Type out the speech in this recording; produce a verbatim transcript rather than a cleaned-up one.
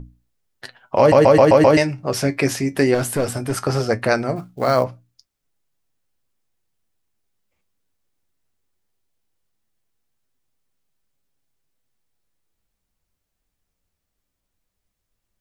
Oye, oye, oye, oye, o sea que sí te llevaste bastantes cosas de acá, ¿no? Wow.